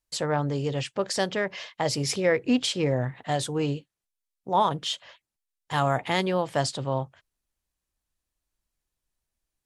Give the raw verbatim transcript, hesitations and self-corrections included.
around the Yiddish Book Center, as he's here each year as we launch our annual festival